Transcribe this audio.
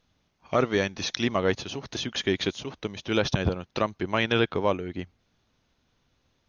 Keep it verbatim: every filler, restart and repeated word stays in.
Harvey andis kliimakaitse suhtes ükskõikset suhtumist üles näidanud Trumpi mainele kõva löögi.